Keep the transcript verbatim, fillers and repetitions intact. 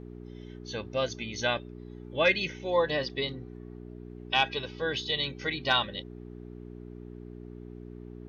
So Busby's up. Whitey Ford has been, after the first inning, pretty dominant.